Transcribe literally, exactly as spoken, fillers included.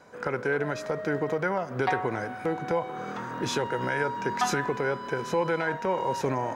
空手やりましたということでは出てこない。そういうことを一生懸命やってきついことをやって、そうでないとその